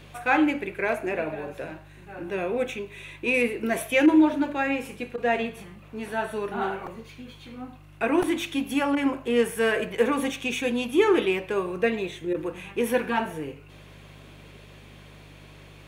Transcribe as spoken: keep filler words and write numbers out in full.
Пасхальная прекрасная работа. Да. Да, очень. И на стену можно повесить и подарить, не зазорно. А розочки из чего? Розочки делаем из... Розочки еще не делали, это в дальнейшем из органзы.